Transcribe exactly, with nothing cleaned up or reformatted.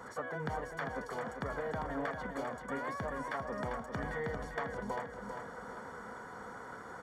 Something that is topical, rub it on and watch it go. Make yourself unstoppable, dreams are irresponsible.